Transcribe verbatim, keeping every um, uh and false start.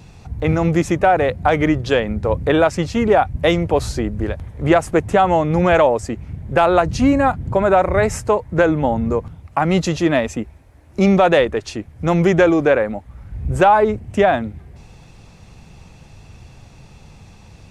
e non visitare Agrigento e la Sicilia è impossibile. Vi aspettiamo numerosi, dalla Cina come dal resto del mondo. Amici cinesi, invadeteci, non vi deluderemo. Zai Tian!